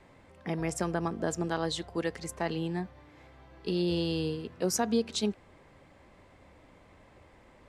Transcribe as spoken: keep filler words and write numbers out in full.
a imersão das mandalas de cura cristalina. E eu sabia que tinha